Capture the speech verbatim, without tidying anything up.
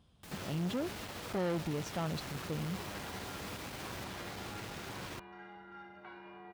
Angel? queried the astonished McLean.